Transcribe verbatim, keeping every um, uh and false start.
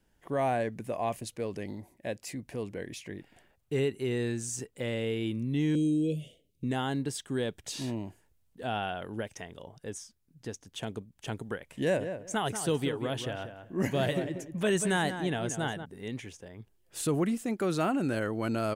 Describe the office building at two Pillsbury Street. It is a new, nondescript mm. uh, rectangle. It's just a chunk of chunk of brick. Yeah, yeah. It's not like it's not Soviet, like Soviet Russia, Russia. but right. but it's but not. Not you know, it's, you know, not, it's not interesting. So, what do you think goes on in there when uh,